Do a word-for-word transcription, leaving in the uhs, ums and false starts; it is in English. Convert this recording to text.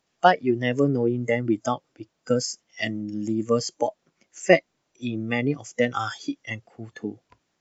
but you never knowing them without pickles and liver spots. Fact is many of them are hip and cool too